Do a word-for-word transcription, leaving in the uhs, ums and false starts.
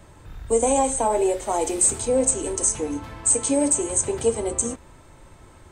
With A I thoroughly applied in security industry, security has been given a deep